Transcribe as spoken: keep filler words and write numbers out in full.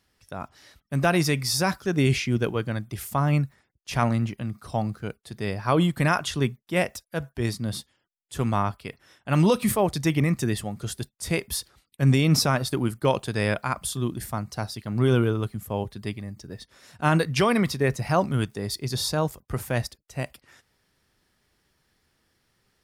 that. And that is exactly the issue that we're going to define, challenge, and conquer today. How you can actually get a business to market. And I'm looking forward to digging into this one because the tips and the insights that we've got today are absolutely fantastic. I'm really, really looking forward to digging into this. And joining me today to help me with this is a self-professed tech